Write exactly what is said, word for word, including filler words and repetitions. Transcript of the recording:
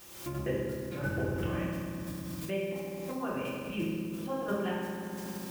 del punto, ¿eh? Ve, mueve, view, nosotros la